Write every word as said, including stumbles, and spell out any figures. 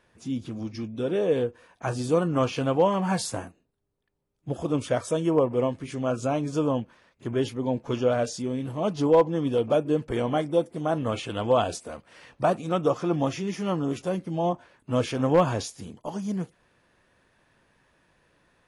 که وجود داره عزیزان ناشنوا هم هستن. من خودم شخصا یه بار برام پیش اومد، زنگ زدم که بهش بگم کجا هستی و اینها، جواب نمیداد. بعد بهم پیامک داد که من ناشنوا هستم. بعد اینا داخل ماشینشون هم نوشتن که ما ناشنوا هستیم. آقا یه نکته